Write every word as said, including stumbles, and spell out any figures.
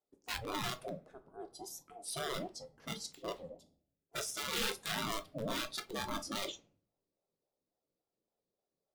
The American promoters consigned Chris Cleveland, the series powered Magic Imagination.